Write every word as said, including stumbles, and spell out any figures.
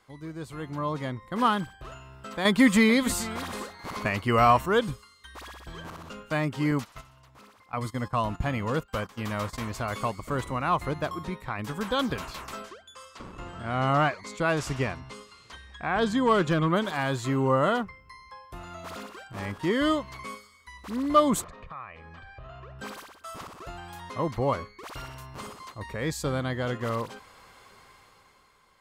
We'll do this rigmarole again. Come on. Thank you, Jeeves. Thank you, Alfred. Thank you. I was going to call him Pennyworth, but, you know, seeing as how I called the first one Alfred, that would be kind of redundant. Alright, let's try this again. As you were, gentlemen, as you were. Thank you. Most kind. Oh, boy. Okay, so then I gotta go...